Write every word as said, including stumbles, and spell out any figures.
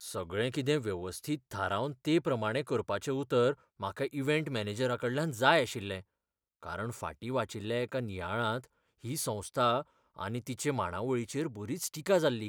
सगळें कितें वेवस्थीत थारावन तेप्रमाणें करपाचें उतर म्हाका इव्हेंट मॅनेजराकडल्यान जाय आशिल्लें, कारण फाटीं वाचिल्ल्या एका नियाळांत ही संस्था आनी तिचे मांडावळीचेर बरीच टिका जाल्ली.